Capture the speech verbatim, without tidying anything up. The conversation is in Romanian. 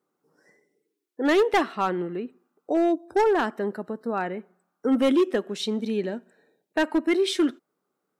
Înaintea hanului, o polată încăpătoare, învelită cu șindrilă, pe acoperișul